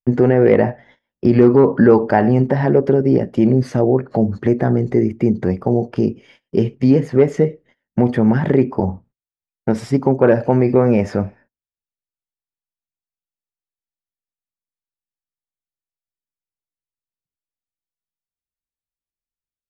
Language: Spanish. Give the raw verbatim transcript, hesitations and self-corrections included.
en tu nevera y luego lo calientas al otro día, tiene un sabor completamente distinto. Es como que es diez veces mucho más rico. No sé si concuerdas conmigo en eso.